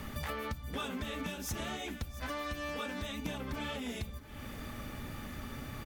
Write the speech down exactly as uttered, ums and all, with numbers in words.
What a man gotta say? What a man gotta pray?